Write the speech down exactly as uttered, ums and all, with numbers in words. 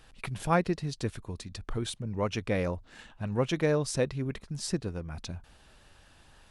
He confided his difficulty to postman Roger Gale, and Roger Gale said he would consider the matter.